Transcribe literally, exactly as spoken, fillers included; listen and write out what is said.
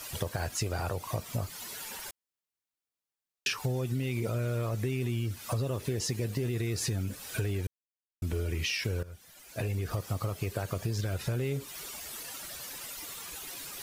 adatok átszivároghatnak. És hogy még a déli, az Arab-félsziget déli részén lévőből is elindíthatnak rakétákat Izrael felé.